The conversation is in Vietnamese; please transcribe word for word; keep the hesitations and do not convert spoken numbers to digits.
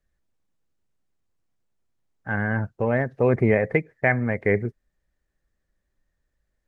À tôi tôi thì lại thích xem mấy cái